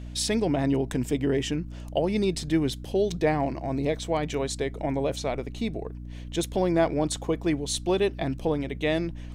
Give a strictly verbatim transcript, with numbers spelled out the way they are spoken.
Single manual configuration, all you need to do is pull down on the X Y joystick on the left side of the keyboard. Just pulling that once quickly will split it, and pulling it again